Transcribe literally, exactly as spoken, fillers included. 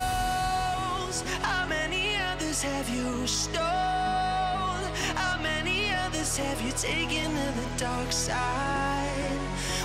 How many others have you stole? How many others have you taken to the dark side?